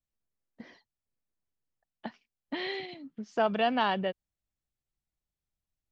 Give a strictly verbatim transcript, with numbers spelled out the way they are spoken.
Não sobra nada.